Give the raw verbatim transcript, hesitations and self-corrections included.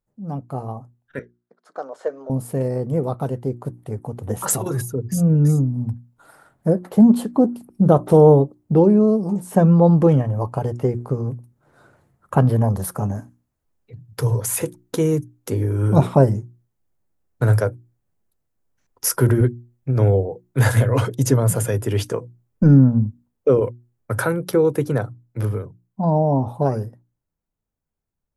なんか、はい。いくつかの専門性に分かれていくっていうことですあ、そうか。です、そうです。うんうんうん。え、建築だと、どういう専門分野に分かれていく感じなんですかね。えっと、設計っていあ、う、はい。まあなんか、作るのを、なんだろう、一番支えてる人うん。と、まあ環境的な部分。ああ、はい。